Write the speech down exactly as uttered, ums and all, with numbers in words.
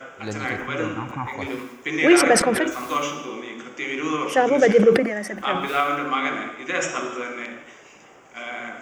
La nicotine dans un quoi. പിന്നെ Oui, c'est parce qu'en fait സന്തോഷം തോന്നി കൃത്യവിരോധ le cerveau va développer des récepteurs. ആ പിതാവിന്റെ മകന് ഇതേ സ്ഥലത്ത് തന്നെ